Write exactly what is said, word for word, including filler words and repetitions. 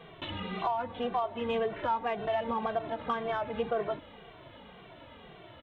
और chief of the naval staff admiral Mohammad Amjad Khan ने आगे की तुरबत